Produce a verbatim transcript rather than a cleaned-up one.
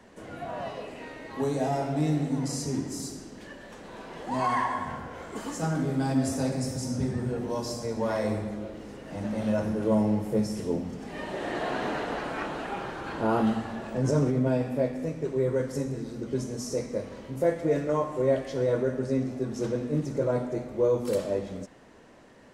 We are men in suits. Now, some of you may mistake us for some people who have lost their way and ended up at the wrong festival. Um, and some of you may in fact think that we are representatives of the business sector. In fact, we are not. We actually are representatives of an intergalactic welfare agency.